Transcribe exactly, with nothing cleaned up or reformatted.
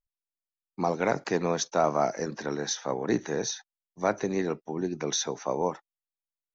Malgrat que no estava entre les favorites, va tenir el públic del seu favor.